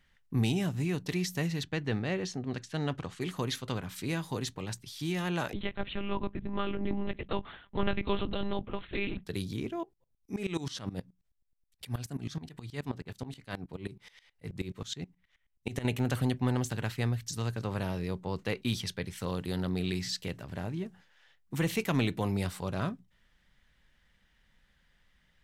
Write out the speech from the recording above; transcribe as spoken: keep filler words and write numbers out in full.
Μία, δύο, τρεις, τέσσερις, πέντε μέρες. Εν τω μεταξύ ήταν ένα προφίλ χωρίς φωτογραφία, χωρίς πολλά στοιχεία, αλλά για κάποιο λόγο, επειδή μάλλον ήμουν και το μοναδικό ζωντανό προφίλ τριγύρω, μιλούσαμε. Και μάλιστα μιλούσαμε και απογεύματα, και αυτό μου είχε κάνει πολύ εντύπωση. Ήταν εκείνα τα χρόνια που μέναμε στα γραφεία μέχρι τις δώδεκα το βράδυ, οπότε είχες περιθώριο να μιλήσεις και τα βράδια. Βρεθήκαμε λοιπόν μία φορά.